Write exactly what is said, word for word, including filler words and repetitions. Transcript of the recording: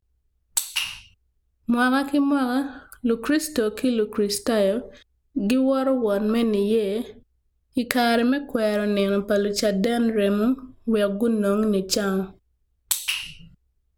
Mwaka ki mwaka Lukristo ki Lukristayo giwoto wot me niyer i kare me kwero nino pa lucat den remo wek gunong nicango.